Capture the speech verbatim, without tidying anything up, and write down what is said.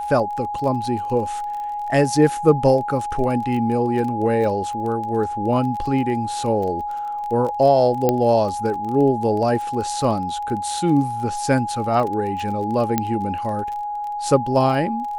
felt the clumsy hoof, as if the bulk of twenty million whales were worth one pleading soul, or all the laws that rule the lifeless suns could soothe the sense of outrage in a loving human heart. Sublime?